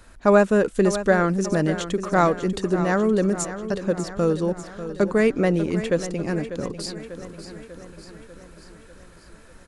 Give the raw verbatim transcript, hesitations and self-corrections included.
However, Phyllis However, Brown has Phyllis managed Brown to crowd into the narrow limits at her disposal a great many interesting anecdotes.